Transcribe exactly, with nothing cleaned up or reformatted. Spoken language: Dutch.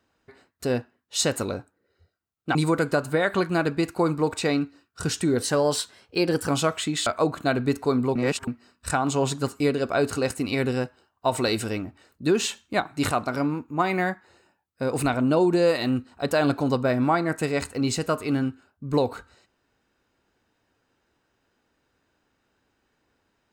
te settelen. Nou, die wordt ook daadwerkelijk naar de Bitcoin-blockchain gestuurd. Zoals eerdere transacties ook naar de Bitcoin-blockchain gaan, zoals ik dat eerder heb uitgelegd in eerdere afleveringen. Dus ja, die gaat naar een miner uh, of naar een node en uiteindelijk komt dat bij een miner terecht en die zet dat in een blok.